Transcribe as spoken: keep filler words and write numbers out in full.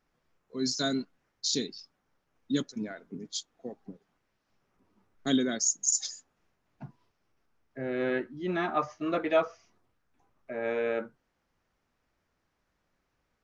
O yüzden şey yapın yani bunu, hiç korkmayın. Halledersiniz. Ee, yine aslında biraz e,